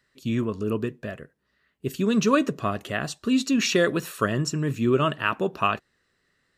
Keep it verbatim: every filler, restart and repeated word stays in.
you a little bit better. If you enjoyed the podcast, please do share it with friends and review it on Apple Podcasts.